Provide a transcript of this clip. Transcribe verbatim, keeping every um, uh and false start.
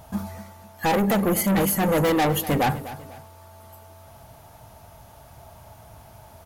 Jarritako izena izango dela uste da.